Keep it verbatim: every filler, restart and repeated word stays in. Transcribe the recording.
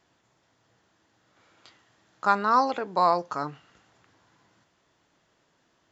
канал рыбалка